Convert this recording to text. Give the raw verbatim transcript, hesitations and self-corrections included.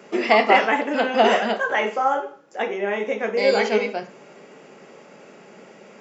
You have ah? I don't know. Cause I saw, okay, no, you can continue. Yeah, you show me first.